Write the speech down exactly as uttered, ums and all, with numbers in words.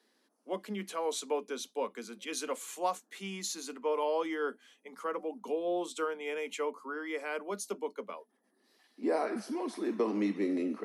What can you tell us about this book? Is it is it a fluff piece? Is it about all your incredible goals during the N H L career you had? What's the book about? Yeah, it's mostly about me being incredible.